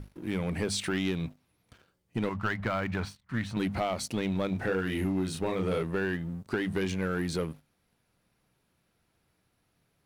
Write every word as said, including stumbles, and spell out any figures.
you know, in history. And, you know, a great guy just recently passed, named Len Perry, who was one of the very great visionaries of